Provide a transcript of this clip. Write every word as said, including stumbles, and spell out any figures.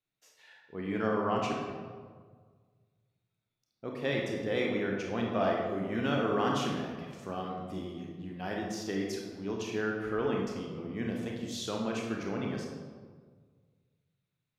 Oyuna Aranchebu. Okay, today we are joined by Oyuna Aranchemek from the United States wheelchair curling team. Oyuna, thank you so much for joining us.